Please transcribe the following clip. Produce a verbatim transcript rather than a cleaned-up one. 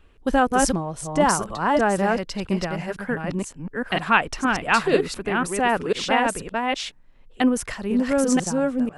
Without the smallest doubt, Diva had taken down her curtains at high time, too, for they were sadly shabby, and was cutting the roses off them.